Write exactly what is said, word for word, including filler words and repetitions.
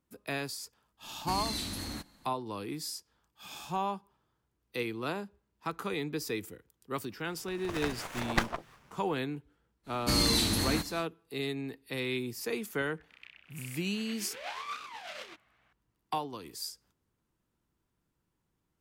es ha alais ha ele hakohen besefer. Roughly translated is the Kohen uh, writes out in a sefer these alais.